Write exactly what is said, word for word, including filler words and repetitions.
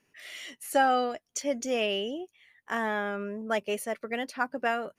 So today, um, like I said, we're going to talk about